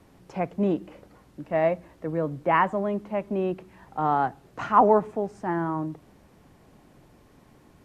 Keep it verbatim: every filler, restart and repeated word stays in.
technique, okay? The real dazzling technique, uh, powerful sound.